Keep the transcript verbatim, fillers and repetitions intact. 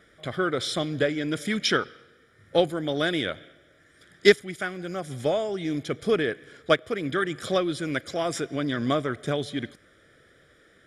to hurt us someday in the future, over millennia. If we found enough volume to put it, like putting dirty clothes in the closet when your mother tells you to